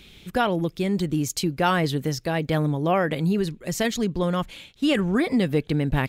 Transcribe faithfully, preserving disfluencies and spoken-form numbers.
You've got to look into these two guys, or this guy, Dellen Millard, and he was essentially blown off. He had written a victim impact